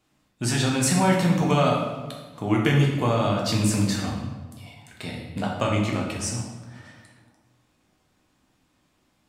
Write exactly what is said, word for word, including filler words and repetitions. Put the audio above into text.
요새 저는 생활 템포가 그 올빼미과 짐승처럼 이렇게 낮밤이 뒤바뀌어서